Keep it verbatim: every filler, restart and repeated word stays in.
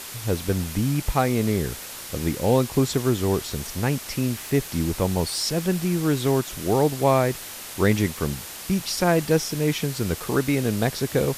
has been the pioneer of the all-inclusive resort since nineteen fifty, with almost seventy resorts worldwide, ranging from beachside destinations in the Caribbean and Mexico